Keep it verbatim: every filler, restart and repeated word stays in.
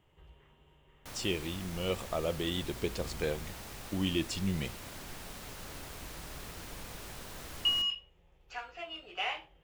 Thierry meurt à l'abbaye de Petersberg, où il est inhumé.